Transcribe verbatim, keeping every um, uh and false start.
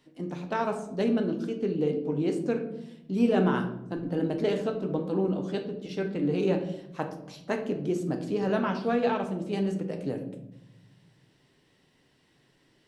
انت هتعرف دايما الخيط البوليستر ليه لمعه، فانت لما تلاقي خيط البنطلون او خيط التيشيرت اللي هي هتحتك بجسمك فيها لمعه شويه، اعرف ان فيها نسبه اكريليك.